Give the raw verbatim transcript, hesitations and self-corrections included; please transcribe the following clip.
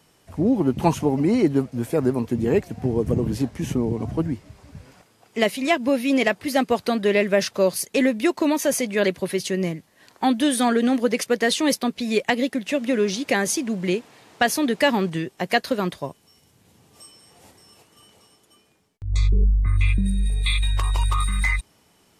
Pour de transformer et de, de faire des ventes directes pour valoriser plus nos, nos produits. La filière bovine est la plus importante de l'élevage corse et le bio commence à séduire les professionnels. En deux ans, le nombre d'exploitations estampillées agriculture biologique a ainsi doublé, passant de quarante-deux à quatre-vingt-trois.